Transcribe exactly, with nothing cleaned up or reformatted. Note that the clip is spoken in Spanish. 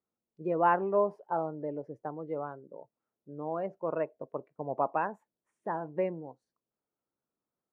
llevarlos a donde los estamos llevando. No es correcto, porque como papás sabemos